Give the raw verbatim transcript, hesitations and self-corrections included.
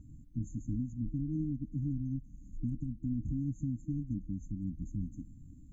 El socialismo peruano es la alternativa esencial del pensamiento sánchez.